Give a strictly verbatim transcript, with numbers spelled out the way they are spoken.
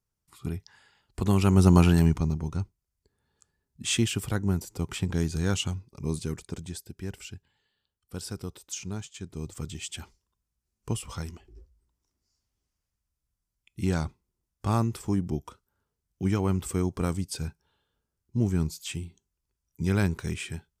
w której podążamy za marzeniami Pana Boga. Dzisiejszy fragment to Księga Izajasza, rozdział czterdziesty pierwszy, wersety od trzynastego do dwudziestego. Posłuchajmy. Ja, Pan Twój Bóg, ująłem Twoją prawicę, mówiąc Ci, nie lękaj się,